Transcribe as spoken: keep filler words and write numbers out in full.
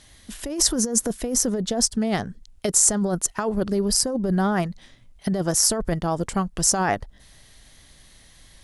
The face was as the face of a just man, its semblance outwardly was so benign, and of a serpent all the trunk beside.